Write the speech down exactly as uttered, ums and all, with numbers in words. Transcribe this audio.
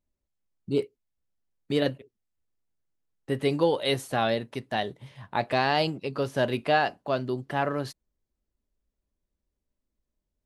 Mi- Mira, te tengo esta, a ver qué tal. Acá en, en Costa Rica, cuando un carro